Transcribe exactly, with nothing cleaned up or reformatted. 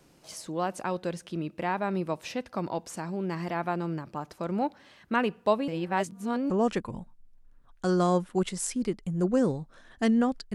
Súlad s autorskými právami vo všetkom obsahu nahrávanom na platformu mali povinný logical. A love which is seated in the will and not